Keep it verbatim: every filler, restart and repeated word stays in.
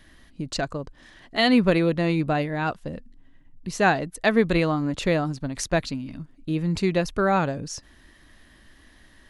He chuckled. Anybody would know you by your outfit. Besides, everybody along the trail has been expecting you, even two desperados.